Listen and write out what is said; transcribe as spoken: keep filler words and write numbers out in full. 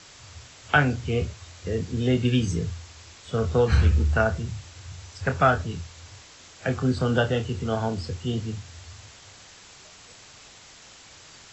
Anche eh, le divise sono tolte, buttati, scappati, alcuni sono andati anche fino a Homs a piedi.